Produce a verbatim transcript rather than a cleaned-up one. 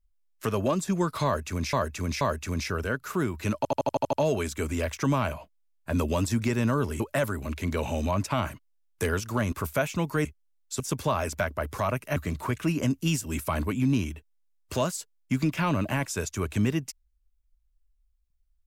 For the ones who work hard to ensure, to ensure, to ensure their crew can always go the extra mile. And the ones who get in early so everyone can go home on time. There's Grainger, professional grade supplies backed by product you can quickly and easily find what you need. Plus, you can count on access to a committed team